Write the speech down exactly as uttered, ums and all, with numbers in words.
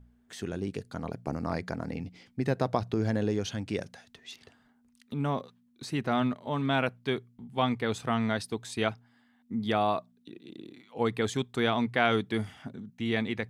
syksyllä liikekannallepanon aikana, niin mitä tapahtui hänelle, jos hän kieltäytyi siitä? No siitä on, on määrätty vankeusrangaistuksia ja oikeusjuttuja on käyty. Tiedän itse